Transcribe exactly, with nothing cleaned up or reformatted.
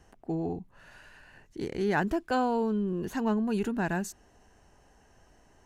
이, 이 안타까운 상황은 뭐 이루 말할 수